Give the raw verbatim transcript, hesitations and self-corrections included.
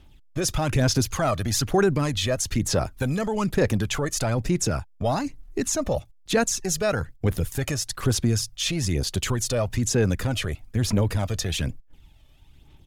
This podcast is proud to be supported by Jets Pizza, the number one pick in Detroit-style pizza. Why? It's simple. Jets is better. With the thickest, crispiest, cheesiest Detroit-style pizza in the country, there's no competition.